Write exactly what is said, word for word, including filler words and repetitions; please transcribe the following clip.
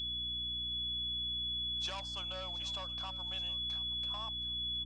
But you also know when you start complimenting, comp,